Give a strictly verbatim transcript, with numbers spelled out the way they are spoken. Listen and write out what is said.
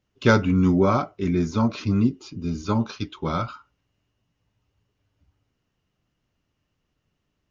Cas du Nouat et les encrinites des encritoires.